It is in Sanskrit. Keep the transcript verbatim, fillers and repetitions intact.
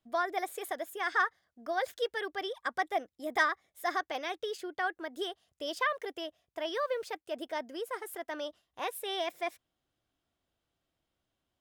फुट्बाल् दलस्य सदस्याः गोल्फ़् कीपर् उपरि अपतन् यदा सः पेनल्टी शूटौट् मध्ये तेषां कृते त्रयोविंशत्यधिकद्विसहस्रतमे एस् ए एफ् एफ्